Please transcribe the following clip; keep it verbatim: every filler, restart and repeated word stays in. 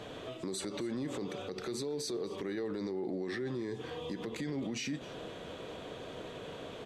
Но святой Нифонт отказался от проявленного уважения и покинул учить.